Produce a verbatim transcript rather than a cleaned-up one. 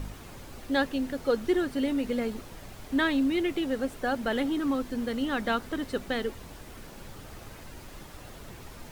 నాకింక కొద్ది రోజులే మిగిలాయి. నా ఇమ్యూనిటీ వ్యవస్థ బలహీనమవుతుందని ఆ డాక్టరు చెప్పారు.